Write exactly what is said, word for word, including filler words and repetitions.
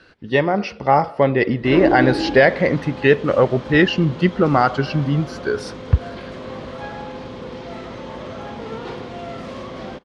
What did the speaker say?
Jemand sprach von der Idee eines stärker integrierten europäischen diplomatischen Dienstes.